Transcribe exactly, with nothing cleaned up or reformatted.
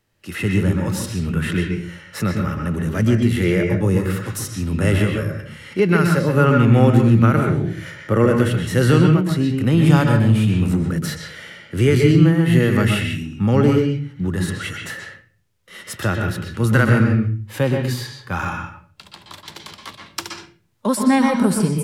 K všedivému odstínu došli, snad vám nebude vadit, že je obojek v odstínu béžovém. Jedná se o velmi módní barvu. Pro letošní sezonu patří k nejžádanějším vůbec. Věříme, že vaší Molly bude slušet. S přátelským pozdravem, Felix K. osmého prosince.